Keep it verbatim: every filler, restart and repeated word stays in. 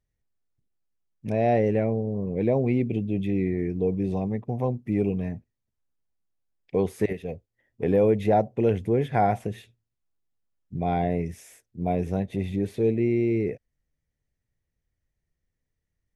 É, ele é um, ele é um híbrido de lobisomem com vampiro, né? Ou seja, ele é odiado pelas duas raças, mas, mas antes disso ele